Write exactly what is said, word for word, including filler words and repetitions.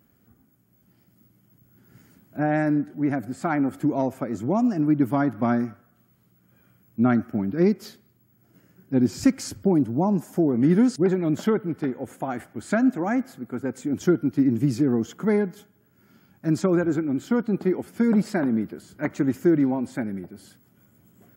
And we have the sine of two alpha is one, and we divide by nine point eight. That is six point one four meters with an uncertainty of five percent, right? Because that's the uncertainty in V zero squared. And so that is an uncertainty of thirty centimeters, actually thirty-one centimeters.